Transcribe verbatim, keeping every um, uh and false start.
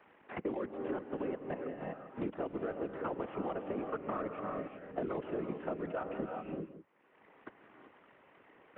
It works just the way it's meant. You tell Progressive how much you want to pay for car insurance, and they'll show you coverage options.